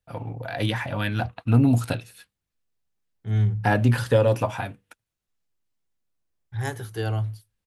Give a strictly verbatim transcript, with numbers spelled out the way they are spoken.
او اي حيوان، لا لونه مختلف. امم هديك اختيارات لو حابب. هات اختيارات.